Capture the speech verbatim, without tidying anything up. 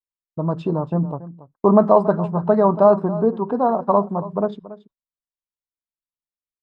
لما تشيلها، فهمتك. طول ما انت قصدك مش محتاجها وانت قاعد في البيت وكده، لا خلاص ما تبلاش.